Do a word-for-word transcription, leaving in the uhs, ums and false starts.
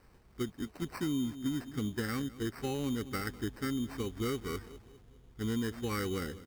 But if the two dudes come down, they fall on their back, they turn themselves over, and then they fly away.